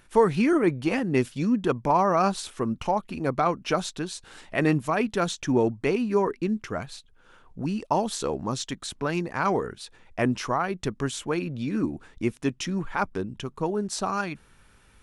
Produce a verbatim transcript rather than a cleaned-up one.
For here again, if you debar us from talking about justice and invite us to obey your interest, we also must explain ours and try to persuade you if the two happen to coincide.